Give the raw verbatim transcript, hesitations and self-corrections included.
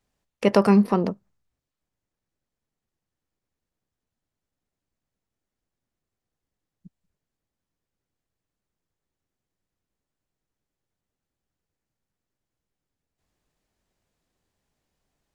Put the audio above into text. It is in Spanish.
que tocan fondo.